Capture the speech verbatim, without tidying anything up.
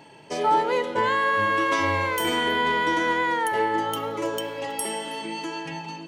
Joy we found.